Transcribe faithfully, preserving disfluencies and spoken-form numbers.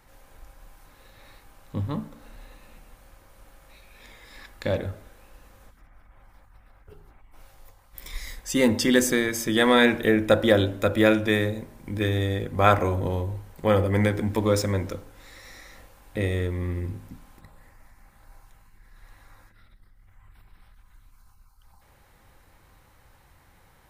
Ujú. Claro. Sí, en Chile se, se llama el, el tapial, tapial de, de barro o, bueno, también de un poco de cemento. Em,